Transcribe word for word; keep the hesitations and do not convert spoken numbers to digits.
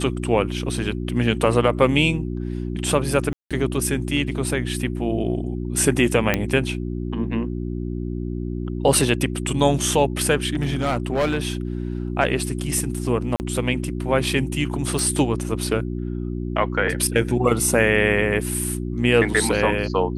pessoa que tu olhes. Ou seja, tu, imagina, tu estás a olhar para mim e tu sabes exatamente o que é que eu estou a sentir e consegues, tipo, sentir também, entendes? Uhum. Ou seja, tipo, tu não só percebes, imagina, ah, tu olhas, ah, este aqui sente dor. Não, tu também, tipo, vais sentir como se fosse tua, estás a perceber? Ok. Tipo, se é dor, se é f- medo, Sente a se emoção é... do sol,